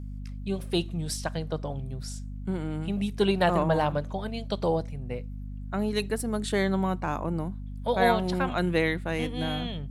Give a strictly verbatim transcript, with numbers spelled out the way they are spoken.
yung fake news tsaka yung totoong news. Mm-mm. Hindi tuloy natin Oo. malaman kung ano yung totoo at hindi. Ang hilig kasi mag-share ng mga tao, no? Oo, parang tsaka unverified mm-mm. na